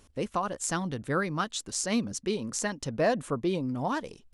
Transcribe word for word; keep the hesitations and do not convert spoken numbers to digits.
They thought it sounded very much the same as being sent to bed for being naughty.